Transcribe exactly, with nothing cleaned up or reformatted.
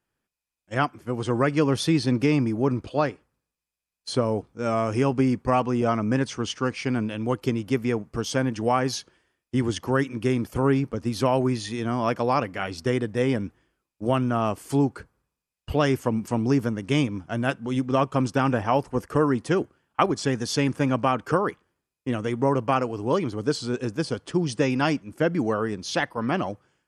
Yeah, if it was a regular season game, he wouldn't play. So uh, he'll be probably on a minutes restriction, and, and what can he give you percentage-wise? He was great in game three, but he's always, you know, like a lot of guys, day-to-day, and one uh, fluke play from, from leaving the game. And that, that comes down to health with Curry, too. I would say the same thing about Curry. You know, they wrote about it with Williams, but this is a, is this a Tuesday night in February in Sacramento